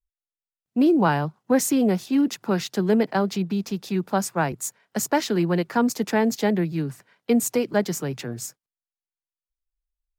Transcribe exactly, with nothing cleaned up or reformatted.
Meanwhile, we're seeing a huge push to limit L G B T Q plus rights, especially when it comes to transgender youth, in state legislatures.